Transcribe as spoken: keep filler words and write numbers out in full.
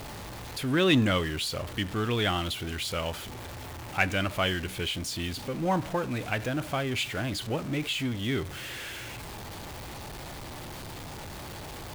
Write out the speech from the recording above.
to really know yourself, be brutally honest with yourself, identify your deficiencies, but more importantly, identify your strengths. What makes you you?